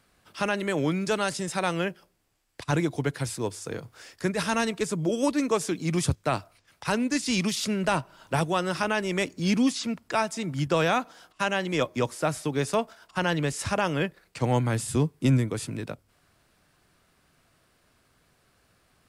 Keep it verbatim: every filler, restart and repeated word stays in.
하나님의 온전하신 사랑을 바르게 고백할 수가 없어요. 그런데 하나님께서 모든 것을 이루셨다, 반드시 이루신다 라고 하는 하나님의 이루심까지 믿어야 하나님의 역사 속에서 하나님의 사랑을 경험할 수 있는 것입니다.